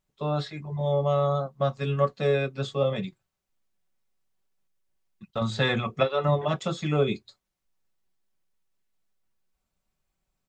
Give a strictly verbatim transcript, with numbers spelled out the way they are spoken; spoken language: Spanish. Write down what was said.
todo así como más, más del norte de, de Sudamérica. Entonces, los plátanos machos sí lo he visto.